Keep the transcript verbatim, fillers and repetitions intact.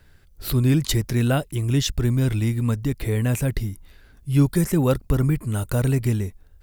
Sunil छेत्रीला English premier लीगमध्ये खेळण्यासाठी यू.के.चे work permit नाकारले गेले.